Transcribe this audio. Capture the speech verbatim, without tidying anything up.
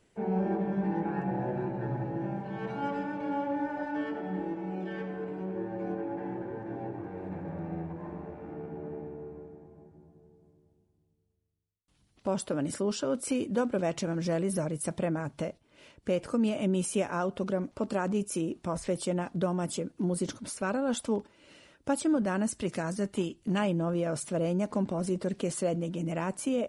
Poštovani slušaoci, dobroveče vam želi Zorica Premate. Petkom je emisija Autogram po tradiciji posvećena domaćem muzičkom stvaralaštvu, pa ćemo danas prikazati najnovija ostvarenja kompozitorke srednje generacije